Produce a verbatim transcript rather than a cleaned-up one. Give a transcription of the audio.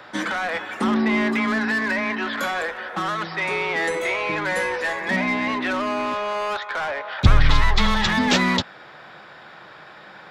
Cry. I'm seeing demons and angels cry. I'm seeing demons and angels cry. I'm seeing demons and angels.